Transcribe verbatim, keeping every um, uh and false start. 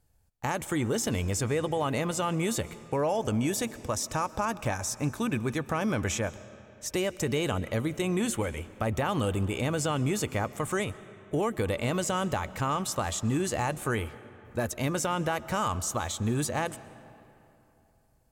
Ad-free listening is available on Amazon Music for all the music plus top podcasts included with your Prime membership. Stay up to date on everything newsworthy by downloading the Amazon Music app for free or go to amazon.com slash news ad free. That's amazon.com slash news ad free.